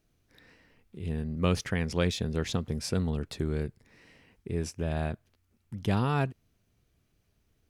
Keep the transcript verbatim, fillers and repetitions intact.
in most translations, or something similar to it, is that God